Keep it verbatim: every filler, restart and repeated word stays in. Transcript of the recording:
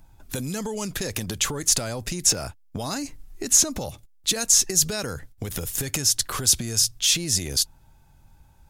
the number one pick in Detroit-style pizza. Why? It's simple. Jets is better with the thickest, crispiest, cheesiest.